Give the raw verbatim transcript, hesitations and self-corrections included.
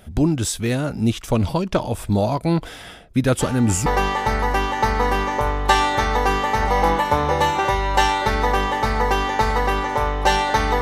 Bundeswehr nicht von heute auf morgen wieder zu einem Su